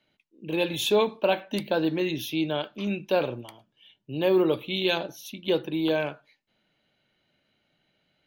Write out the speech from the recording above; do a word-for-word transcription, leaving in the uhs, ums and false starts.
Realizó prácticas de medicina interna, neurología, psiquiatría